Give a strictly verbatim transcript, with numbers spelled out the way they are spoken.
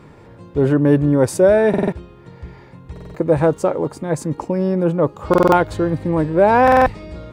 There's your Made in U S A. Look at the headstock, looks nice and clean. There's no cracks or anything like that.